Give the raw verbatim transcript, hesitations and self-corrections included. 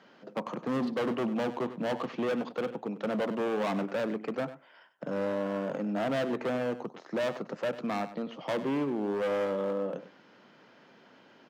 فكرتني برضو بموقف مواقف ليا مختلفة كنت أنا برضو عملتها قبل كده. آه إن أنا قبل كده كنت طلعت اتفقت مع اتنين صحابي و